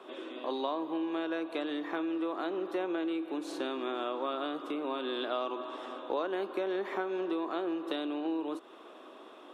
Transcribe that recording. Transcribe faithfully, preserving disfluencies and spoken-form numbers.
اللهم لك الحمد أنت ملك السماوات والأرض ولك الحمد أنت نور